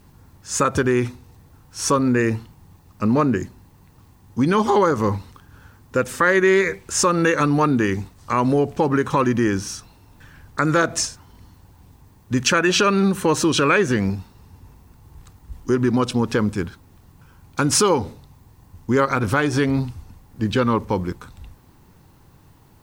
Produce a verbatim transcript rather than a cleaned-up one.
Saturday, Sunday, and Monday. We know, however, that Friday, Sunday, and Monday are more public holidays, and that the tradition for socializing will be much more tempted. And so, we are advising the general public.